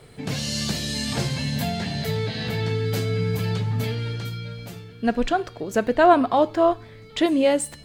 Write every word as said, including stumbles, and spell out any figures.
Na początku zapytałam o to, czym jest